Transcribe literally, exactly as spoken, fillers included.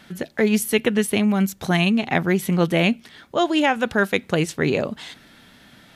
Are you sick of the same ones playing every single day? Well, we have the perfect place for you.